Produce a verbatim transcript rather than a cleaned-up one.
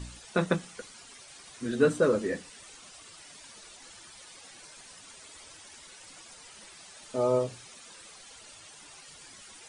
مش ده السبب يعني. اه